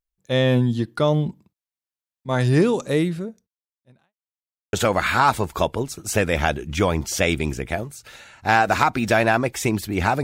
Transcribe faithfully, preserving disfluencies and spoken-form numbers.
En je kan maar heel even... Just over half of couples say they had joint savings accounts. Uh, the happy dynamic seems to be having